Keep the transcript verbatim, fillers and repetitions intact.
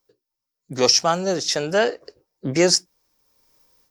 göçmenler için de bir